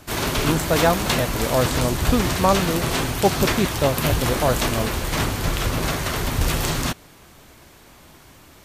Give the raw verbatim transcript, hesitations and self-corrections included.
Instagram heter vi arsenal punkt malmö och på Twitter heter vi Arsenal.